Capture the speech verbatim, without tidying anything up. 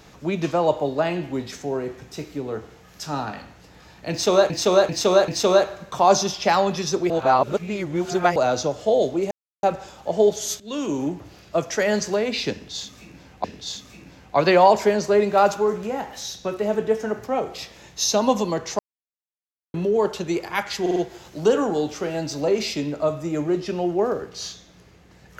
We develop a language for a particular time. And so that, so that, so that, so that causes challenges that we have about the as a whole. We have a whole slew of translations. Are they all translating God's word? Yes, but they have a different approach. Some of them are trying more to the actual literal translation of the original words.